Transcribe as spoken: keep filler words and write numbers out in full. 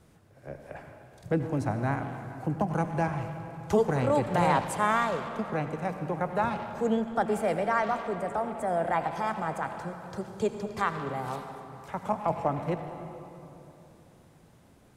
เป็นบุคคลสาธารณะคุณต้องรับได้ทุกแรงกระแทกใช่ทุกแรงกระแทกคุณต้องรับได้คุณปฏิเสธไม่ได้ว่าคุณจะต้องเจอแรงกระแทกมาจากทุกทิศทุกทางอยู่แล้วถ้าเขาเอาความเท็จ